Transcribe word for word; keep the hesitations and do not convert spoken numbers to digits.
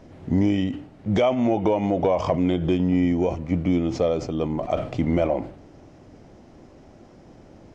ñuy gàmmoo gàmmoo goo xam ne dañuy wax juddu Yonent sallallahu alayhi wa sallam ak ki meloom